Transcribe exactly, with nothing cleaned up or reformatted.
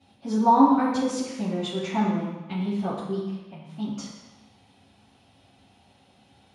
His long, artistic fingers were trembling, and he felt weak and faint.